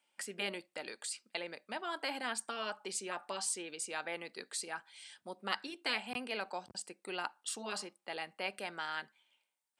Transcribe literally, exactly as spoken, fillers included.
venyttelyksi. Eli me, me vaan tehdään staattisia, passiivisia venytyksiä, mutta mä itse henkilökohtaisesti kyllä suosittelen tekemään